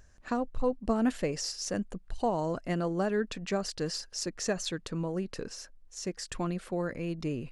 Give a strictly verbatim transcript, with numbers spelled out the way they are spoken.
How Pope Boniface sent the Paul and a letter to Justus, successor to Mellitus, six twenty-four A D